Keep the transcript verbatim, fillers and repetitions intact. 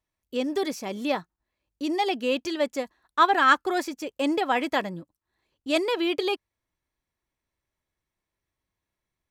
എന്തൊരു ശല്യാ! ഇന്നലെ ഗേറ്റിൽ വച്ച് അവർ ആക്രോശിച്ച് എൻറെ വഴി തടഞ്ഞു. എന്നെ വീട്ടിലേക്ക്